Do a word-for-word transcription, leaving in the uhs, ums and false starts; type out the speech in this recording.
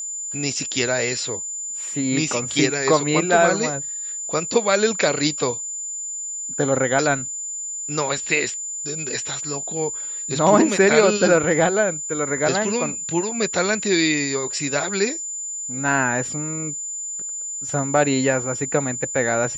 Ni siquiera eso, Sí, ni con siquiera cinco eso. mil ¿Cuánto vale? armas. ¿Cuánto vale el carrito? Te lo regalan. No, este es, estás loco. Es No, puro en serio, te lo metal, regalan. Te lo es regalan puro, con... puro metal antioxidable. Nah, es un... Son varillas básicamente pegadas